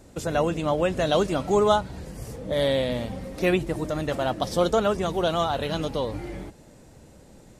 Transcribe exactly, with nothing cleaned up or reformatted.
En la última vuelta, en la última curva, eh, ¿qué viste justamente para, sobre todo en la última curva, ¿no? Arriesgando todo?